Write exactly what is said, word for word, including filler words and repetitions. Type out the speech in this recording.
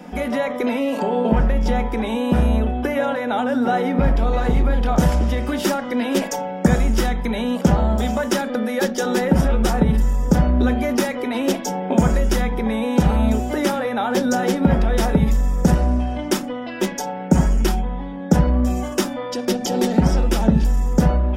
के जैक नहीं वड्डे चेक नहीं उत्ते वाले नाल लाई बैठा लाई बैठा जे कोई शक नहीं करी चेक नहीं बीबा जट दिया चले सरदारी लगे जैक नहीं वड्डे चेक नहीं उत्ते वाले नाल लाई बैठा यारी चले सरदारी